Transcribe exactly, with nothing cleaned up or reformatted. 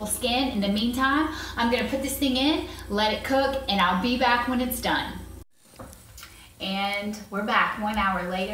skin. In the meantime, I'm gonna put this thing in, let it cook, and I'll be back when it's done. And we're back one hour later.